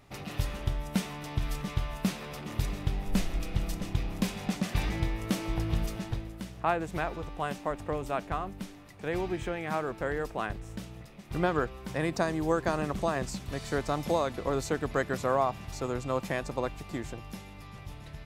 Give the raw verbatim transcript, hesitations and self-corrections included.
Hi, this is Matt with Appliance Parts Pros dot com. Today we'll be showing you how to repair your appliance. Remember, anytime you work on an appliance, make sure it's unplugged or the circuit breakers are off so there's no chance of electrocution.